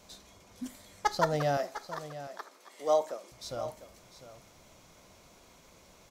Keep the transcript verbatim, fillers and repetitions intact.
something I something I welcome. So. Welcome. So.